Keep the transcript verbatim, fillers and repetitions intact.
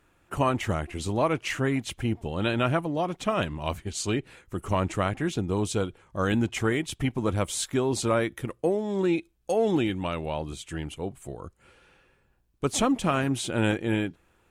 contractors, a lot of tradespeople, and, and I have a lot of time, obviously, for contractors and those that are in the trades, people that have skills that I could only, only in my wildest dreams hope for. But sometimes, and it,